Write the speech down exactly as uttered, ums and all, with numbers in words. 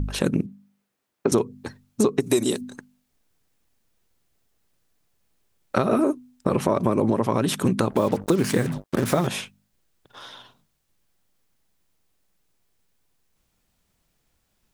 عشان ازق زق الدنيا. اه رفع، ما لو ما رفعليش كنت هبقى بطبخ يعني، ما ينفعش.